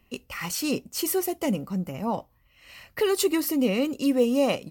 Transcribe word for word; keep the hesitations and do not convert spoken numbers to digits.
다시 치솟았다는 건데요. 클루츠 교수는 이외에